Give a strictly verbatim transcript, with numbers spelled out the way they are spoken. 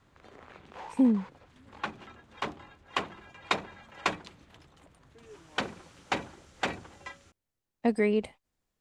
Hmm. Agreed.